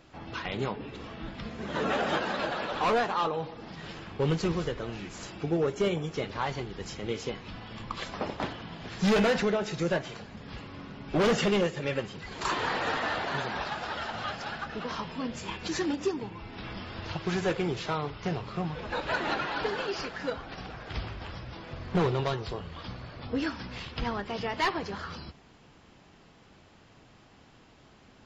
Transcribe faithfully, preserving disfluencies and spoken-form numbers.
排尿不多。All right， 阿龙，我们最后再等你一次。不过我建议你检查一下你的前列腺。野蛮酋长请求暂停。我的前列腺才没问题。有个好混起来，就说没见过我。他不是在给你上电脑课吗？历史课。那我能帮你做什么？不用，让我在这儿待会儿就好。